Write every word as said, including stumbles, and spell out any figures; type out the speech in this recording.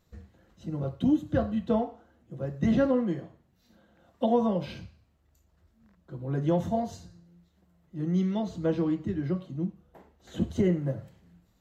Sinon, on va tous perdre du temps et on va être déjà dans le mur. En revanche, comme on l'a dit en France, il y a une immense majorité de gens qui nous soutiennent.